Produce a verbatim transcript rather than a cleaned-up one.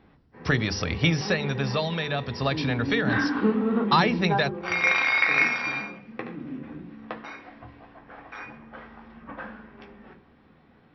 previously. He's saying that this is all made up, it's election interference. I think that...